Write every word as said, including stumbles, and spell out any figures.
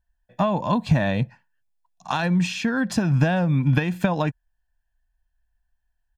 Oh, okay. I'm sure to them, they felt like